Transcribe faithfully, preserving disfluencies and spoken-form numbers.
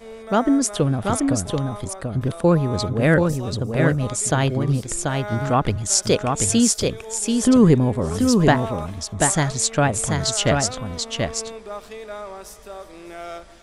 Robin was thrown off Robin his guard, was thrown off his guard. And before he was aware, before he was the aware, boy made a side move, made a side move, dropping his stick, dropping his stick, seized threw him over on his back, over on his back, sat astride upon his chest, on his chest.